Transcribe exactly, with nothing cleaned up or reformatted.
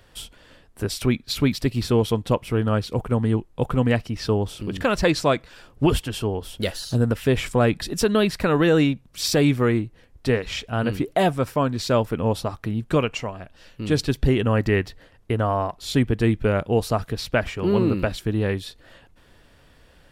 The sweet, sweet sticky sauce on top's really nice. Okonomi, okonomiyaki sauce, mm. which kind of tastes like Worcester sauce. Yes. And then the fish flakes. It's a nice kind of really savoury dish. And mm. if you ever find yourself in Osaka, you've got to try it. Mm. Just as Pete and I did in our super duper Osaka special, mm. one of the best videos.